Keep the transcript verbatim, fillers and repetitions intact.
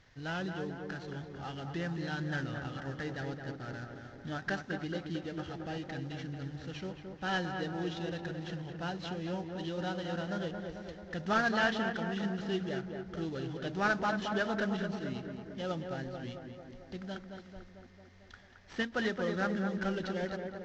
لاړ یو کسو هغه بیم لاندړ هغه روټي دعوت لپاره نو کس ته ویل کېږي به خپای کنډیشن د موږ شو پال د موږ سره کنډیشن هو پال شو یو یو راغی یو راغی کدوانه لاړ شو کنډیشن نشي بیا ټرو وای کدوانه پال شو بیا کنډیشن شي یا هم پال شي ټیک ده سمپل پروګرام موږ کړل چې